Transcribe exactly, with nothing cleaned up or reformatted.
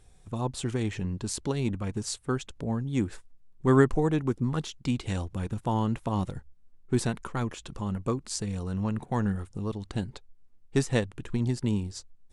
of observation displayed by this first-born youth were reported with much detail by the fond father, who sat crouched upon a boat sail in one corner of the little tent, his head between his knees,